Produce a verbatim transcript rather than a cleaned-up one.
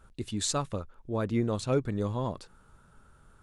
If you suffer, why do you not open your heart?